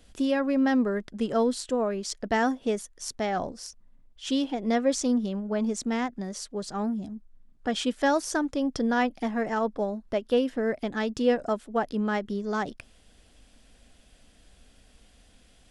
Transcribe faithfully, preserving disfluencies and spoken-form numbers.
Thea remembered the old stories about his spells. She had never seen him when his madness was on him, but she felt something tonight at her elbow that gave her an idea of what it might be like.